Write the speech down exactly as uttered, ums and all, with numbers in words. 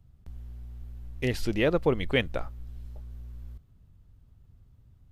He estudiado por mi cuenta.